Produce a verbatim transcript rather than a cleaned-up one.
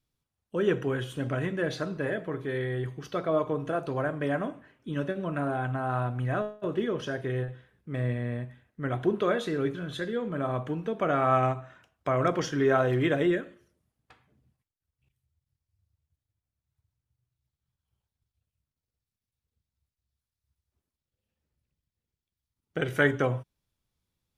Oye, pues me parece interesante, ¿eh? Porque justo he acabado contrato ahora en verano y no tengo nada, nada mirado, tío. O sea que me, me lo apunto, ¿eh? Si lo dices en serio, me lo apunto para, para una posibilidad de vivir ahí, ¿eh? Perfecto.